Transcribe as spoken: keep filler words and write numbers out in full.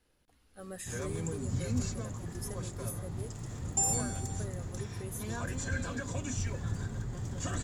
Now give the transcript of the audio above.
amashusho y'indirimbo yakozwe na producer Meddy Saleh ikorera muri Press